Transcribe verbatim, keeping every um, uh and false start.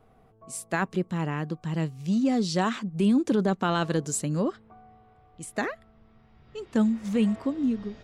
Está preparado para viajar dentro da palavra do Senhor? Está? Então vem comigo!